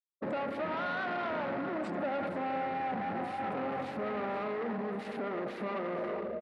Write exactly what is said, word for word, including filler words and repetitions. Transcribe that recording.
Mustafa, Mustafa, Mustafa.